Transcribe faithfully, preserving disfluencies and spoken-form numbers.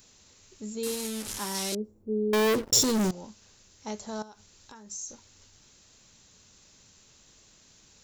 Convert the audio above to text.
Then I see him at once.